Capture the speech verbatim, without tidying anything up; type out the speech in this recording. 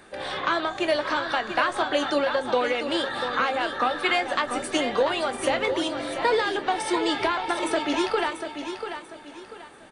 Amang kinalakang kanta sa play tulad ng Do Re Mi, I Have Confidence at sixteen going on seventeen na lalo pang sumikat ng isa pelikula sa pelikula sa pelikula.